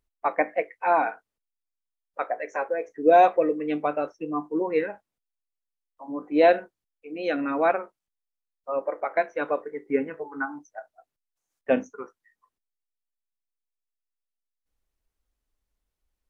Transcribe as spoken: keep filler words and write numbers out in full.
paket X A, paket X satu, X dua, volumenya empat ratus lima puluh ya. Kemudian ini yang nawar e, per paket siapa penyedianya, pemenangnya siapa, dan seterusnya.